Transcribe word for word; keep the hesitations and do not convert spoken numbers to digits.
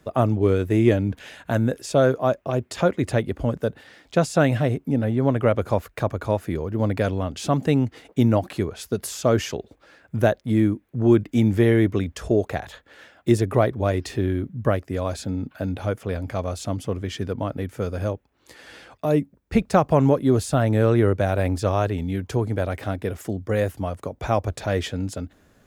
unworthy. And and so I, I totally take your point that just saying, hey, you know, you want to grab a cof- cup of coffee or do you want to go to lunch, something innocuous that's social that you would invariably talk at is a great way to break the ice and, and hopefully uncover some sort of issue that might need further help. I picked up on what you were saying earlier about anxiety, and you were talking about I can't get a full breath, I've got palpitations, and